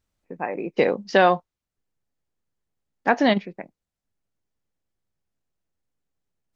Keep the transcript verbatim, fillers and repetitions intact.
society too. So that's an interesting.